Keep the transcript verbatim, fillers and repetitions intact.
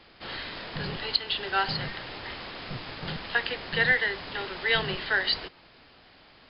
Doesn't pay attention to gossip. If I could get her to know the real me first...